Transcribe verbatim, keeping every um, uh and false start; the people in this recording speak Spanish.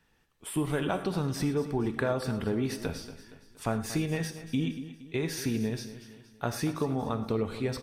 Sus relatos han sido publicados en revistas, fanzines y e-zines, así como antologías